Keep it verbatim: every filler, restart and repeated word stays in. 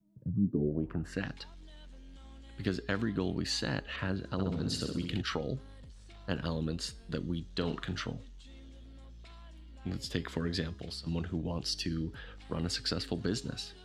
every goal we can set. Because every goal we set has elements that we control and elements that we don't control. Let's take, for example, someone who wants to run a successful business.